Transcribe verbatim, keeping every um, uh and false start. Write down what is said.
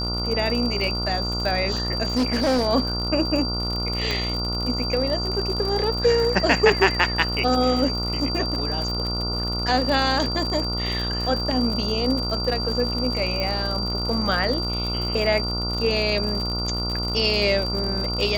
tirar indirectas, ¿sabes? Así como... ¿Y si caminas un poquito más rápido? oh. ¿Y si te apuras, por favor? Ajá. O también, otra cosa que me caía un poco mal era que eh, ella